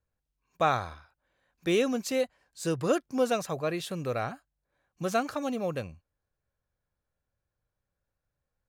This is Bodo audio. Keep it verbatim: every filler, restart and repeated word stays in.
बा! बेयो मोनसे जोबोद मोजां सावगारि सुन्दरआ। मोजां खामानि मावदों।